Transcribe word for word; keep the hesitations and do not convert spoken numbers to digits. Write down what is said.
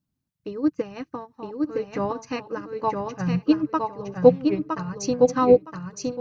表姐放學去咗赤鱲角長邊北路公園打韆鞦